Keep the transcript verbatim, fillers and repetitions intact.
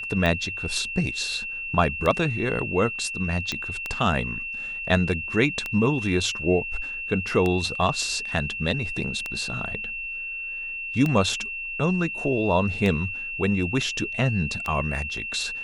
the magic of space. My brother here works the magic of time, and the great moldiest warp controls us and many things beside. You must only call on him when you wish to end our magics,